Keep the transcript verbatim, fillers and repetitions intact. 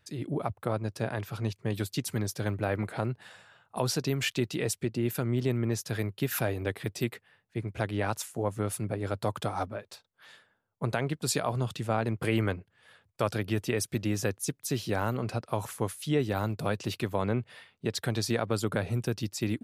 E U-Abgeordnete einfach nicht mehr Justizministerin bleiben kann. Außerdem steht die S P D-Familienministerin Giffey in der Kritik wegen Plagiatsvorwürfen bei ihrer Doktorarbeit. Und dann gibt es ja auch noch die Wahl in Bremen. Dort regiert die S P D seit siebzig Jahren und hat auch vor vier Jahren deutlich gewonnen. Jetzt könnte sie aber sogar hinter die C D